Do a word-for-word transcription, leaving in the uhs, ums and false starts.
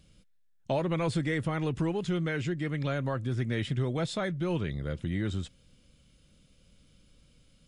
Alderman also gave final approval to a measure giving landmark designation to a West Side building that for years was